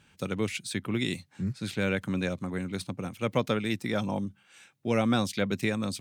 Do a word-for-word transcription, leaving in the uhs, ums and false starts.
börspsykologi, mm. så skulle jag rekommendera att man går in och lyssnar på den. För där pratar vi lite grann om våra mänskliga beteenden som